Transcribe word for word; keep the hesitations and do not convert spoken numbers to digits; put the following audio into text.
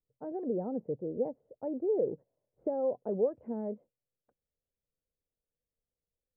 I'm going to be honest with you. Yes, I do. So I worked hard.